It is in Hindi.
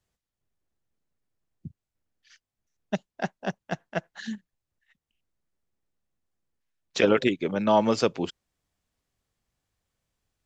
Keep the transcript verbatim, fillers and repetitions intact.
चलो ठीक है, मैं नॉर्मल सा पूछ।